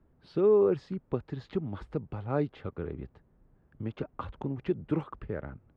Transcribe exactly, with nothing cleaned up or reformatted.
سٲرۍسٕے پٔتھرِس چھِ مستہٕ بلایہِ چھٔکرٲوِتھ۔ مےٚ چھِ اتھ کُن وُچھِتھ درٛۅکھ پھیران۔